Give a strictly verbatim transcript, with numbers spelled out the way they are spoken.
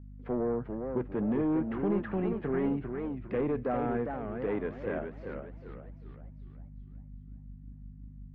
four with the new twenty twenty-three Data Dive dataset.